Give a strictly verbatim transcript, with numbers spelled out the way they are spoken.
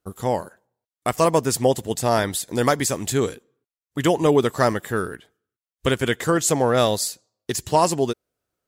her car. I've thought about this multiple times, and there might be something to it. We don't know where the crime occurred, but if it occurred somewhere else, it's plausible that